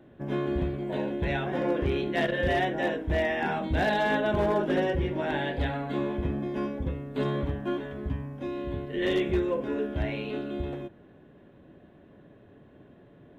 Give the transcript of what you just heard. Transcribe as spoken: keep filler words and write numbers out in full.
On fait rouler de l'aide de terre de la rose du printemps. Le jour voudrait